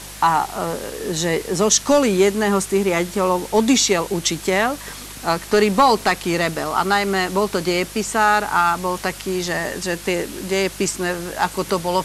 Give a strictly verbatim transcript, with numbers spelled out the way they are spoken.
a že zo školy jedného z tých riaditeľov odišiel učiteľ, ktorý bol taký rebel. A najmä bol to dejepisár a bol taký, že, že tie dejepisné, ako to bolo